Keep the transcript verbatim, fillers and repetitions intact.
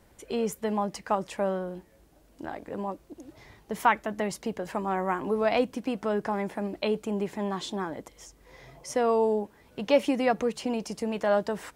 Is the multicultural, like the, the fact that there's people from all around. We were eighty people coming from eighteen different nationalities. So it gave you the opportunity to meet a lot of